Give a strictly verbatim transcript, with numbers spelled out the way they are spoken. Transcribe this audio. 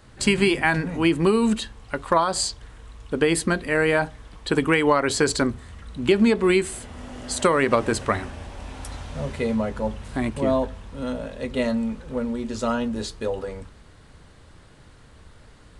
T V, and we've moved across the basement area to the Greywater system. Give me a brief story about this brand. Okay, Michael. Thank you. Well, uh, again, when we designed this building,